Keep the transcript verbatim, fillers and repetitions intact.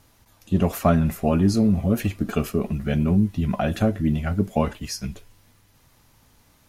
Jedoch fallen in Vorlesungen häufig Begriffe und Wendungen, die im Alltag weniger gebräuchlich sind.